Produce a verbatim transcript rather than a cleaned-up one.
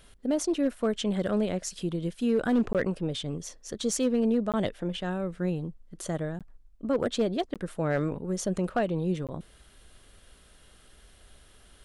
The Messenger of Fortune had only executed a few unimportant commissions, such as saving a new bonnet from a shower of rain, et cetera, but what she had yet to perform was something quite unusual.